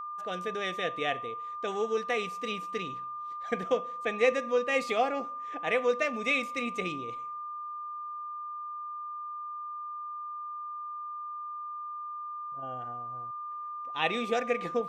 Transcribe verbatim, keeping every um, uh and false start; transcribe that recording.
कौन से दो ऐसे हथियार थे, तो वो बोलता है स्त्री स्त्री। तो संजय दत्त बोलता है श्योर हो? अरे बोलता है मुझे स्त्री चाहिए। हाँ हाँ हाँ, आर यू श्योर करके वो